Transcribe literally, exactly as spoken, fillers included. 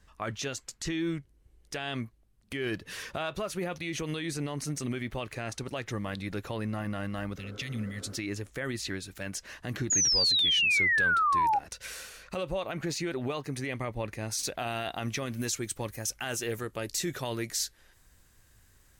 are just too damn good. Uh, plus, we have the usual news and nonsense on the movie podcast. I would like to remind you that calling nine nine nine without a genuine emergency is a very serious offence and could lead to prosecution, so don't do that. Hello, Pod. I'm Chris Hewitt. Welcome to the Empire Podcast. Uh, I'm joined in this week's podcast, as ever, by two colleagues.